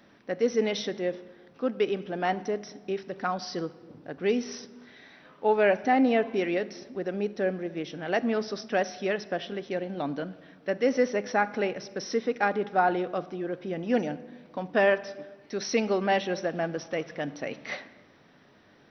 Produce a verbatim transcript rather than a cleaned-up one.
that this initiative could be implemented, if the Council agrees, over a ten-year period with a mid-term revision. And let me also stress here, especially here in London, that this is exactly a specific added value of the European Union compared to single measures that Member States can take.